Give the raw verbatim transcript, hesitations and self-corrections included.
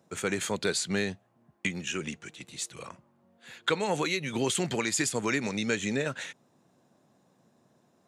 Fallait fantasmer une jolie petite histoire. Comment envoyer du gros son pour laisser s'envoler mon imaginaire